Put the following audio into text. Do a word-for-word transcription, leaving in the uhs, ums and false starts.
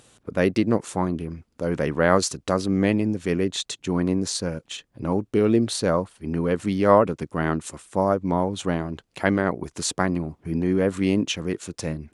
But they did not find him, though they roused a dozen men in the village to join in the search, and old Bill himself, who knew every yard of the ground for five miles round, came out with the spaniel, who knew every inch of it for ten.